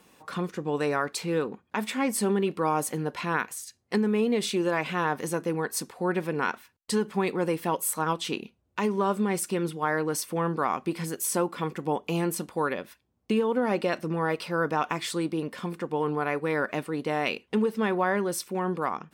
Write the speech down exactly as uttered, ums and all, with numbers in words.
comfortable they are too. I've tried so many bras in the past, and the main issue that I have is that they weren't supportive enough, to the point where they felt slouchy. I love my Skims wireless form bra because it's so comfortable and supportive. The older I get, the more I care about actually being comfortable in what I wear every day. And with my wireless form bra,